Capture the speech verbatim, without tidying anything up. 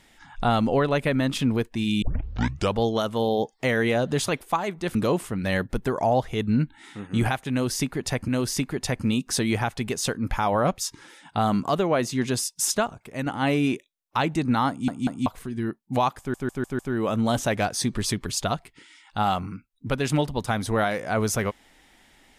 Um, or like I mentioned with the double level area, there's like five different go from there, but they're all hidden. Mm-hmm. You have to know secret tech, know secret techniques, or you have to get certain power-ups. Um, otherwise, you're just stuck. And I I did not walk through, walk through, through, through, through, through unless I got super, super stuck. Um, but there's multiple times where I, I was like,